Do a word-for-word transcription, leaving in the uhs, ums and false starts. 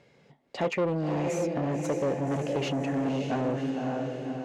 Titrating means, uh, it's like a medication term of uh,